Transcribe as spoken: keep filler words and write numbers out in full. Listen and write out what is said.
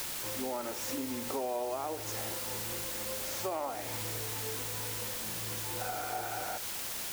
You want to see me go all out? Fine. Uh,